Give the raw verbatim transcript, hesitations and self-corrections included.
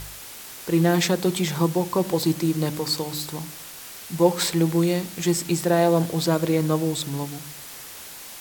Prináša totiž hlboko pozitívne posolstvo. Boh sľubuje, že s Izraelom uzavrie novú zmluvu.